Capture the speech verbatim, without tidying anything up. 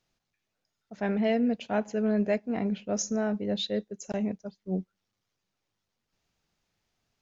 Auf einem Helm mit schwarz-silbernen Decken ein geschlossener, wie das Schild bezeichneter Flug.